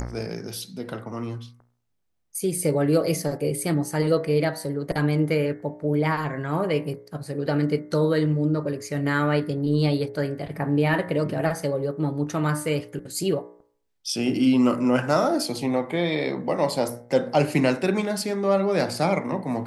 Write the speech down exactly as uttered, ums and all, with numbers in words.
de, de, de calcomanías. Sí, se volvió eso que decíamos, algo que era absolutamente popular, ¿no? De que absolutamente todo el mundo coleccionaba y tenía y esto de intercambiar, creo que ahora se volvió como mucho más eh, exclusivo. Sí, y no, no es nada de eso, sino que, bueno, o sea, te- al final termina siendo algo de azar, ¿no? Como